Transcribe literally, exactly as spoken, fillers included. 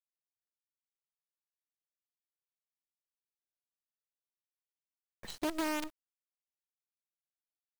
是吗？